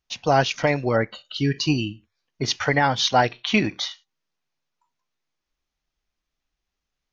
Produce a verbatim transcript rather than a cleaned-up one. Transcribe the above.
Splash Framework Qt is pronounced like cute.